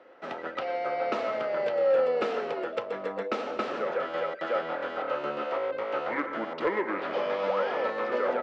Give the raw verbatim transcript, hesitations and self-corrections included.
Liquid television.